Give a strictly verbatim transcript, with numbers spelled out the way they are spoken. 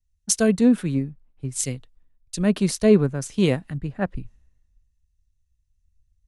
"What must I do for you?" he said, "to make you stay with us here and be happy?"